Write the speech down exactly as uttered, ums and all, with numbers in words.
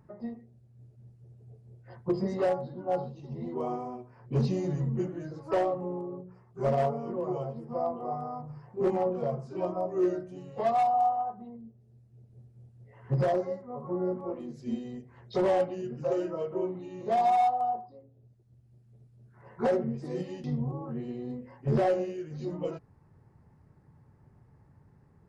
Kusiyajiwa, Michiri babies famu, Garu Ajifama, no that's ready. Zai Makure Polisi, Somadi Zai Madoni Yati. Gabi Seiji Muri, Zai Rijumba.